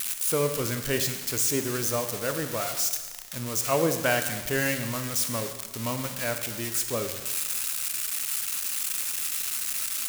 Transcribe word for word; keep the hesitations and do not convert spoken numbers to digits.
Philip was impatient to see the result of every blast, and was always back and peering among the smoke the moment after the explosion.